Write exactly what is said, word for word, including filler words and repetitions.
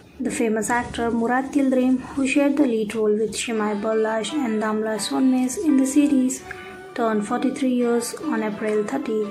The famous actor Murad Yildirim, who shared the lead role with Shimay Barlash and Damla Sonmez in the series, turned forty-three years on April thirtieth.